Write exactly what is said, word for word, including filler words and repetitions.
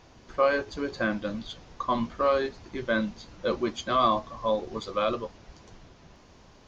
Prior to attendance, comprised events at which no alcohol was available.